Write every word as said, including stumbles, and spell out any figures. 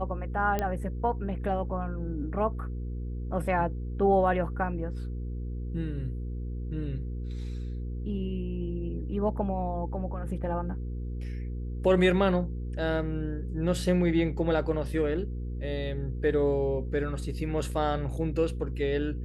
con metal, a veces pop mezclado con rock. O sea, tuvo varios cambios. Mm, mm. Y, ¿Y vos cómo, cómo conociste la banda? Por mi hermano. Um, no sé muy bien cómo la conoció él, eh, pero, pero nos hicimos fan juntos porque él